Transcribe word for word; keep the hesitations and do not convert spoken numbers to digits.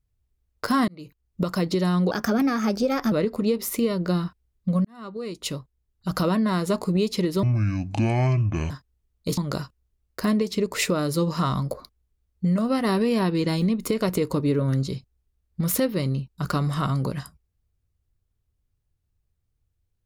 kandi bakagira ngu akaba nahagira abari kurya ebisiyaga ngu nahabwekyo akaba naza kubyekyerezo mu Uganda ekyonga kandi ekiri kushwaza obuhangwa. No barabe yabeera ayine ebiteekateeko birungi, Museveni akamuhangura.